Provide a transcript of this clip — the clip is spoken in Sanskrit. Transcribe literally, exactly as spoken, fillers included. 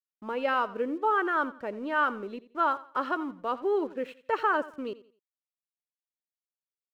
मया वृण्वानां कन्यां मिलित्वा अहं बहु हृष्टः अस्मि।